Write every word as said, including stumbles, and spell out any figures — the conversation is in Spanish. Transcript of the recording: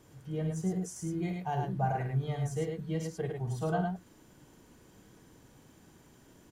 tiense sigue al barremiense y es precursora